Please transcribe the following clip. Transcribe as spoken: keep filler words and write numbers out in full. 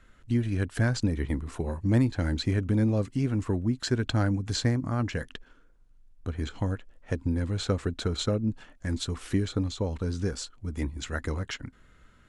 Beauty had fascinated him before. Many times he had been in love even for weeks at a time with the same object. But his heart had never suffered so sudden and so fierce an assault as this within his recollection.